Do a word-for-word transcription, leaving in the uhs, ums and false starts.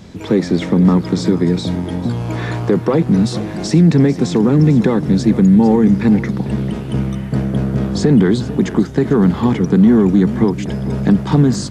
places from Mount Vesuvius. Their brightness seemed to make the surrounding darkness even more impenetrable. Cinders, which grew thicker and hotter the nearer we approached, and pumice